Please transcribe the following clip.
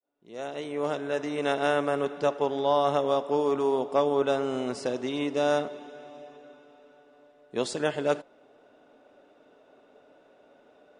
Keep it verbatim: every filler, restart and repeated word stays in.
يا أيها الذين آمنوا اتقوا الله وقولوا قولا سديدا يصلح لكم